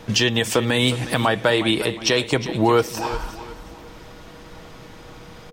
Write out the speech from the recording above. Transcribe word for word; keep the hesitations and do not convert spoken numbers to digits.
Virginia for me and my baby at Jacob Worth.